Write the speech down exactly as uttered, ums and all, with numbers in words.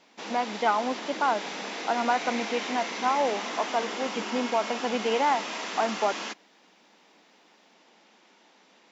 मैं जाऊँ उसके पास और हमारा कम्युनिकेशन अच्छा हो, और कल को जितनी इम्पोर्टेंस अभी दे रहा है और इम्पोर्टेंस